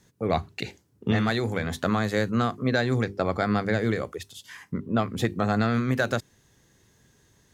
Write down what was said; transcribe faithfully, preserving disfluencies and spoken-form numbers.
lakki. Mm. En mä juhlinut sitä. Mä olisin, että no mitä juhlittavaa, kun en mä vielä yliopistossa. No sit mä sanoin, no mitä tässä